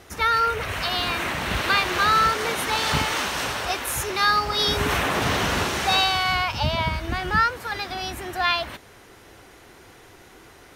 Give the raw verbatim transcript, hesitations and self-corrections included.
Stone, and my mom is there. It's snowing there, and my mom's one of the reasons why I